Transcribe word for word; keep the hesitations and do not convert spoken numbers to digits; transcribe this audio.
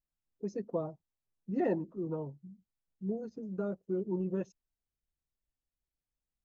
Queste qua. Vieni, no. Moses Duck University.